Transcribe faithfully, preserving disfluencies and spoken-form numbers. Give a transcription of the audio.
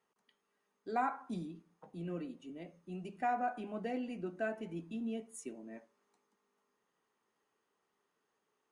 La I, in origine, indicava i modelli dotati di iniezione.